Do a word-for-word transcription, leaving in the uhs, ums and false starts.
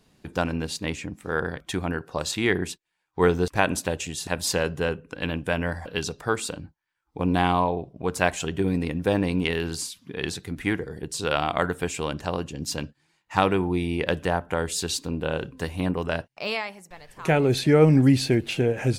we've done in this nation for two hundred plus years, where the patent statutes have said that an inventor is a person. Well, now what's actually doing the inventing is is a computer. It's uh, artificial intelligence. And how do we adapt our system to, to handle that? A I has been a topic. Carlos, your own research uh, has